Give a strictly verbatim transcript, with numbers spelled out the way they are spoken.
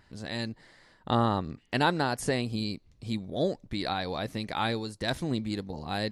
And um, and I'm not saying he, he won't beat Iowa. I think Iowa's definitely beatable. I